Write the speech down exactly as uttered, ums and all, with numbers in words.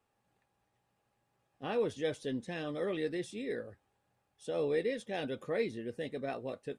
I was just in town earlier this year, so it is kind of crazy to think about what took